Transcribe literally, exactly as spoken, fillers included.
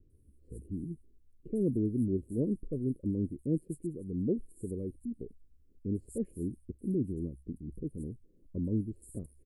said he. Cannibalism was long prevalent among the ancestors of the most civilized people, and especially, if the major will not think me personal, among the Scots.